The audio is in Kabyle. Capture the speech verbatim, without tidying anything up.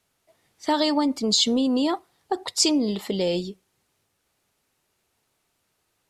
Taɣiwant n ccmini akk ttin leflay.